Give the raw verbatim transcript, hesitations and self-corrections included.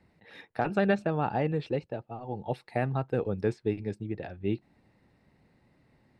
Kann sein, dass er mal eine schlechte Erfahrung off-cam hatte und deswegen es nie wieder erwägt